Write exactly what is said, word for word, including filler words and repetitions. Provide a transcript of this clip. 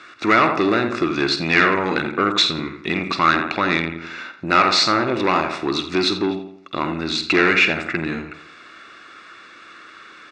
Throughout the length of this narrow and irksome inclined plane, not a sign of life was visible on this garish afternoon.